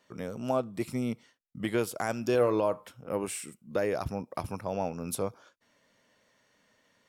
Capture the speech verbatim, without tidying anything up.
मदेखि because I am there a लट अब दाइ आफ्नो आफ्नो ठाउँमा हुनुहुन्छ